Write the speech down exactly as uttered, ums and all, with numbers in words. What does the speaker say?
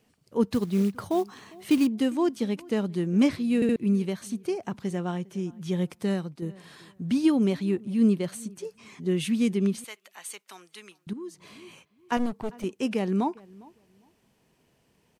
Autour du micro, Philippe Deveau, directeur de Mérieux Université, après avoir été directeur de Bio-Mérieux University de juillet deux mille sept à septembre deux mille douze. À nos côtés également,